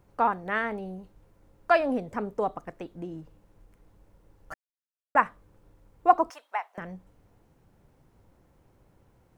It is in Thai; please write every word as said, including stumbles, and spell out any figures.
ก่อนหน้านี้ก็ยังเห็นทำตัวปกติดีล่ะว่าก็คิดแบบนั้น